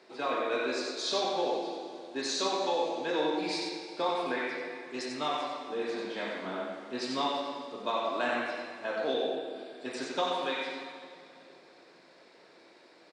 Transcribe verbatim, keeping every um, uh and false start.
I'll tell you that this so-called, this so-called Middle East conflict is not, ladies and gentlemen, it's not about land at all. It's a conflict